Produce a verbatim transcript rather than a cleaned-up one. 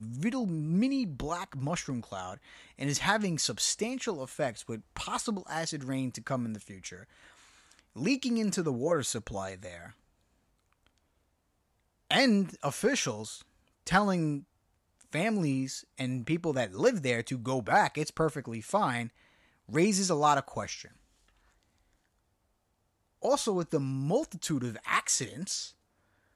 little mini black mushroom cloud and is having substantial effects with possible acid rain to come in the future, leaking into the water supply there. And officials telling families and people that live there to go back, it's perfectly fine, raises a lot of question. Also, with the multitude of accidents